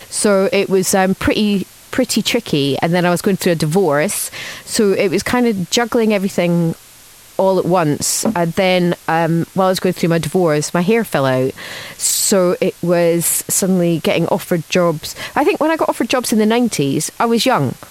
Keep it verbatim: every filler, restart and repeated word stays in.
So it was um, pretty pretty tricky. And then I was going through a divorce. So it was kind of juggling everything all at once. And then um, while I was going through my divorce, my hair fell out. So it was suddenly getting offered jobs. I think when I got offered jobs in the nineties, I was young.